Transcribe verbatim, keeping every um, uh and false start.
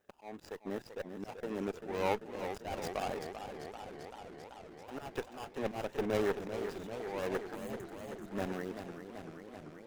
homesickness that nothing in this world will satisfy. I'm not just talking about a familiar place or a recurrent memory.